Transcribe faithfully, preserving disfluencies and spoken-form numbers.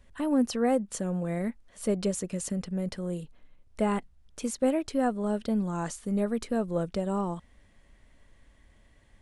"I once read somewhere," said Jessica sentimentally, "that 'tis better to have loved and lost than never to have loved at all."